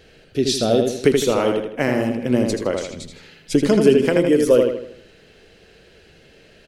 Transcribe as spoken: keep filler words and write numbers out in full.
pitch side, pitch side, and, and answer questions. So he comes in, he kind of gives like